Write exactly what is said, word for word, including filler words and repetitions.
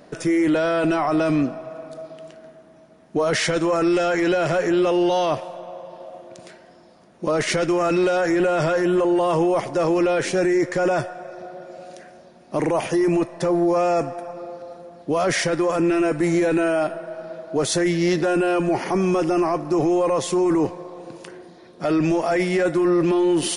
التي لا نعلم، وأشهد أن لا إله إلا الله وأشهد أن لا إله إلا الله وحده لا شريك له الرحيم التواب، وأشهد أن نبينا وسيدنا محمدًا عبده ورسوله المؤيد المنصور